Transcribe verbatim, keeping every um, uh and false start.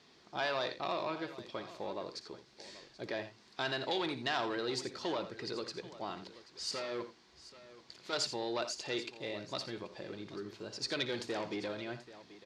I like, oh, I'll go for zero point four, that looks cool. Okay, and then all we need now really is the colour because it looks a bit bland. So, first of all, let's take in, let's move up here, we need room for this. It's going to go into the albedo anyway.